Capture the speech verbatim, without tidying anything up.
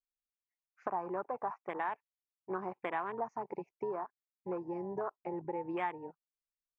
Fray Lope Castelar nos esperaba en la sacristía leyendo el breviario.